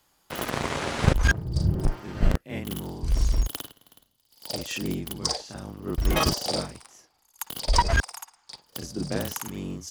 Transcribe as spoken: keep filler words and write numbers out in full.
They are animals. Each leaf or sound replaces sight as the best means